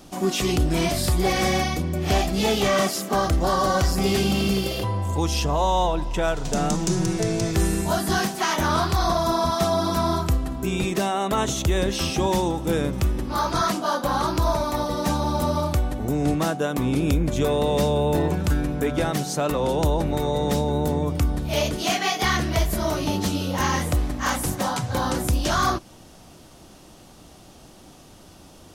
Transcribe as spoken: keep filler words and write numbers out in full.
کوچیک مثل هدیه اسباب بازی خوشحال کردم بزرگترامو دیدم اشک شوق مامان بابامو اومدم اینجا بگم سلامو هدیه بدم به تو یکی از اسباب بازیام